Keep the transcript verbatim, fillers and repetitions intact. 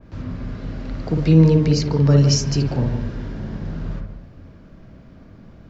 купи мне письку баллистику